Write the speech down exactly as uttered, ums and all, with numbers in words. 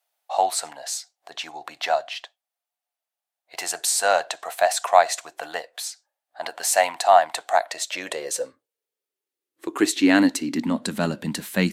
wholesomeness that you will be judged. It is absurd to profess Christ with the lips, and at the same time to practice Judaism. For Christianity did not develop into faith